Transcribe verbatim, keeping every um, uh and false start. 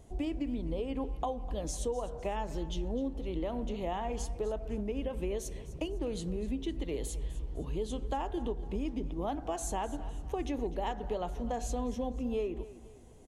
O P I B mineiro alcançou a casa de um trilhão de reais pela primeira vez em dois mil e vinte e três. O resultado do P I B do ano passado foi divulgado pela Fundação João Pinheiro.